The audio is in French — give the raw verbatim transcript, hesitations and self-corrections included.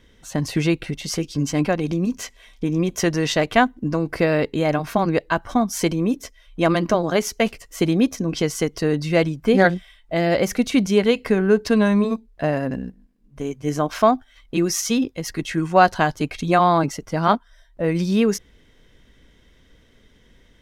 C'est un sujet que tu sais qui me tient à cœur, les limites, les limites de chacun. Donc, euh, et à l'enfant, on lui apprend ses limites et en même temps, on respecte ses limites. Donc, il y a cette euh, dualité. Ouais. Euh, est-ce que tu dirais que l'autonomie euh, des, des enfants est aussi, est-ce que tu le vois à travers tes clients, et cetera, euh, liée aussi